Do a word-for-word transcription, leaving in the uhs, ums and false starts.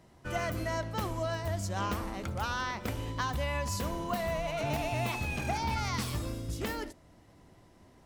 There never was I cry. There's a way.